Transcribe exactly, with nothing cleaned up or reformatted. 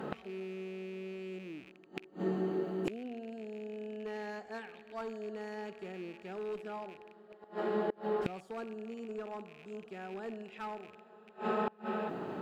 إنا أعطيناك الكوثر فصل لربك وانحر